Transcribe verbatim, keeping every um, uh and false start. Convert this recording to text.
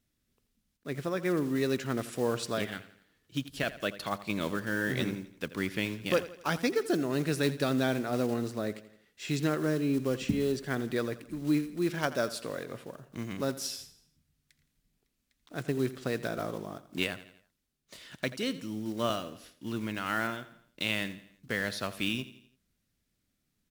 Like, I felt like they were really trying to force, like... Yeah. He kept, like, talking over her mm-hmm. in the briefing. Yeah. But I think it's annoying because they've done that in other ones, like, she's not ready, but she is kind of deal. Like, we, we've had that story before. Mm-hmm. Let's... I think we've played that out a lot. Yeah. I did love Luminara and Bara Sophie.